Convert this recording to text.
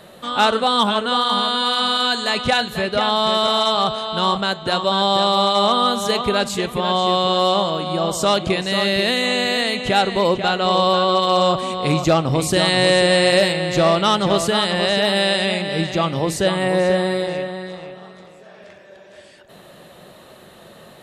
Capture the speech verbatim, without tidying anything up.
ارواحنا لک الفدا، نامد دوا ذکرت شفا، یا ساکنه کرب و بلا. ای جان حسین جانان حسین، ای جان حسین.